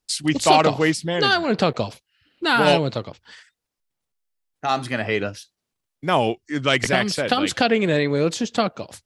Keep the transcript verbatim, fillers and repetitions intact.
we Let's thought of Waste Management. No, I want to talk golf. No, well, I don't want to talk golf. Tom's going to hate us. No, like Zach Tom's, said. Tom's like, cutting it anyway. Let's just talk golf.